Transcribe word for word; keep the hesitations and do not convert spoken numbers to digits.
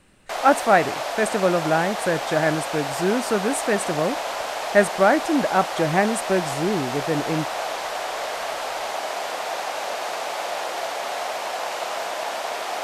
Arts Friday, Festival of Lights at Johannesburg Zoo. So this festival has brightened up Johannesburg Zoo with an in